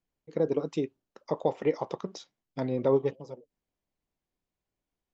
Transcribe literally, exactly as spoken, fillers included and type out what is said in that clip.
فكرة دلوقتي أقوى فريق أعتقد، يعني ده وجهة نظري.